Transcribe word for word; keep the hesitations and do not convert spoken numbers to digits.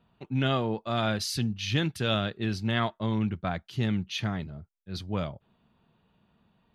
know, uh, Syngenta is now owned by Kim China as well.